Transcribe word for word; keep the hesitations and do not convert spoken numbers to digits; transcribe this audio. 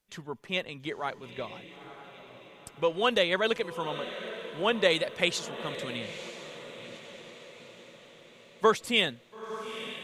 to repent and get right with God. But one day, everybody look at me for a moment, one day that patience will come to an end. Verse ten.